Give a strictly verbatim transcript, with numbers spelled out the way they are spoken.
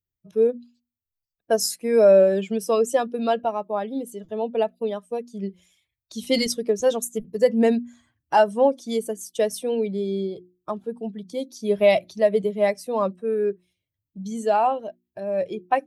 peu parce que, heu, je me sens aussi un peu mal par rapport à lui, mais c'est vraiment pas la première fois qu'il qu'il fait des trucs comme ça. Genre, c'était peut-être même avant qu'il ait sa situation où il est un peu compliqué, qu'il ré qu'il avait des réactions un peu bizarres, heu et pas